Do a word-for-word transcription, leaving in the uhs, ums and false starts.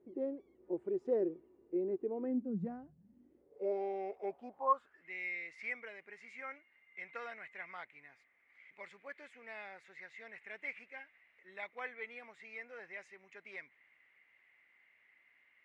Ofrecer en este momento ya eh, equipos de siembra de precisión en todas nuestras máquinas. Por supuesto, es una asociación estratégica, la cual veníamos siguiendo desde hace mucho tiempo.